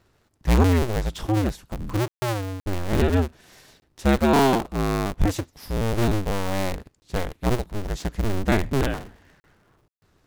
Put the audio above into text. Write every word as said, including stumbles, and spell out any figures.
대한민국에서 처음이었을 겁니다. 왜냐면 제가 어, 팔십구 년도에 이제 영국 공부를 시작했는데 네.